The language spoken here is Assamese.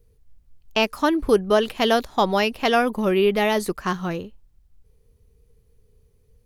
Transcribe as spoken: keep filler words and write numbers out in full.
এখন ফুটবল খেলত সময় খেলৰ ঘড়ীৰ দ্বাৰা জোখা হয়।